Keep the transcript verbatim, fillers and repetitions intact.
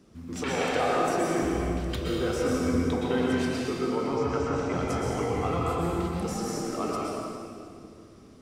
Das ist aber auf der einzige, der ist in doppelter Hinsicht besonders, dass das die einzige Originalabfolge, das ist alles